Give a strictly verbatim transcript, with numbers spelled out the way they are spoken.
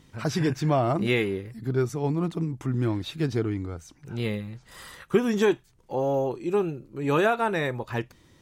하시겠지만 예, 예. 그래서 오늘은 좀 불명 시계 제로인 것 같습니다. 예. 그래도 이제 어, 이런 여야 간의 뭐 갈